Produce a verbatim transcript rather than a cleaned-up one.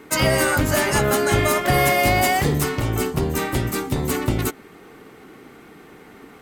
Ciao, se agafa'm el mòbil.